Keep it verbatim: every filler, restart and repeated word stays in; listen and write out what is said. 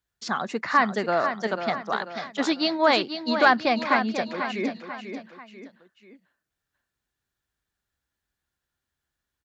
想要去看这个这个片段，就是因为一段片看一整个剧。